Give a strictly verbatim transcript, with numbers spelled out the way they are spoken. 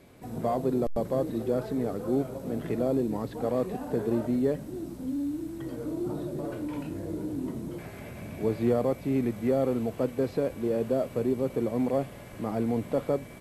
بعض اللقطات لجاسم يعقوب من خلال المعسكرات التدريبية وزيارته للديار المقدسة لأداء فريضة العمرة مع المنتخب